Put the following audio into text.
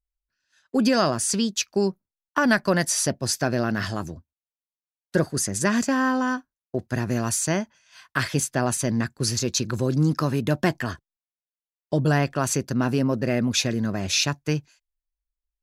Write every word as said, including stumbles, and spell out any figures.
Udělala svíčku a nakonec se postavila na hlavu. Trochu se zahřála, upravila se a chystala se na kus řeči k vodníkovi do pekla. Oblékla si tmavě modré mušelinové šaty,